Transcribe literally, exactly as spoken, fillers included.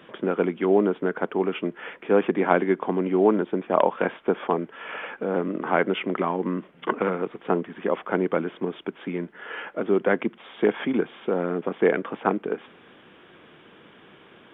ob es eine Religion ist, in der katholischen Kirche, die Heilige Kommunion, es sind ja auch Reste von ähm, heidnischem Glauben, äh, sozusagen, die sich auf Kannibalismus beziehen. Also da gibt es sehr vieles, äh, was sehr interessant ist.